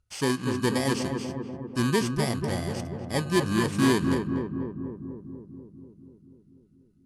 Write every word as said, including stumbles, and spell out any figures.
Satan's devices. In this podcast, I'll give you a few of them.